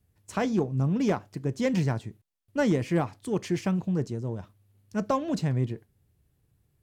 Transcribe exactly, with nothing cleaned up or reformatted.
才有能力啊这个坚持下去，那也是啊坐吃山空的节奏呀。那到目前为止，